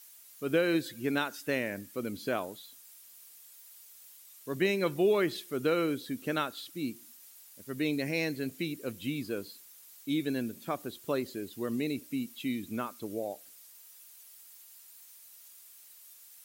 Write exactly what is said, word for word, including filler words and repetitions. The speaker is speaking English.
for those who cannot stand for themselves, for being a voice for those who cannot speak, and for being the hands and feet of Jesus, even in the toughest places where many feet choose not to walk.